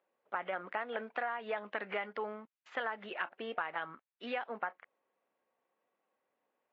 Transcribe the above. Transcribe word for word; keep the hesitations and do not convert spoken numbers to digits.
Padamkan lentera yang tergantung, selagi api padam, ia umpat.